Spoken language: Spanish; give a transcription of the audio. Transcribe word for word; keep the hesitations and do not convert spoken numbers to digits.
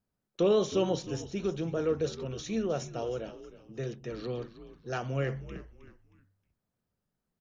Todos somos testigos de un valor desconocido hasta ahora, del terror, la muerte.